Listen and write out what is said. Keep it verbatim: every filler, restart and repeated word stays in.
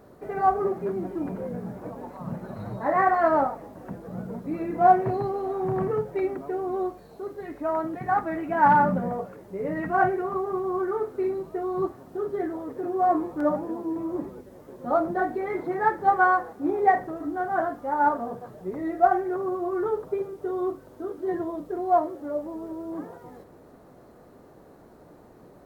Alors, vivons-nous le pinto, tous les gens de la brigade, vivons-nous le pinto, tous les autres en plomb. Quando che c'è la cava, il tornano al cavo, vivons-nous le pinto, tous les autres en plomb.